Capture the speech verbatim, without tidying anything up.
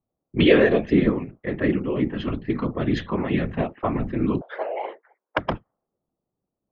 Mila bederatziehun eta hirurogeita zortziko Parisko maiatza famatzen du.